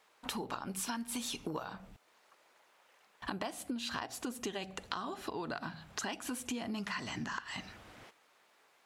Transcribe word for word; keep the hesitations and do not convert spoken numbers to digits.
Oktober um zwanzig Uhr. Am besten schreibst du es direkt auf oder trägst es dir in den Kalender ein.